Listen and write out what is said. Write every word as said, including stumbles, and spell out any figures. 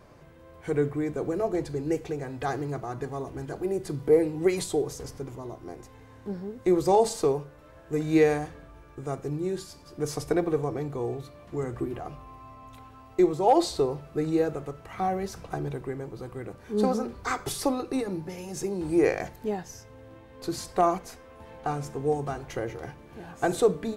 had agreed that we're not going to be nickeling and diming about development, that we need to bring resources to development. Mm-hmm. It was also the year that the new the Sustainable Development Goals were agreed on. It was also the year that the Paris Climate Agreement was agreed on. Mm-hmm. So it was an absolutely amazing year. Yes. To start as the World Bank Treasurer. Yes. And so be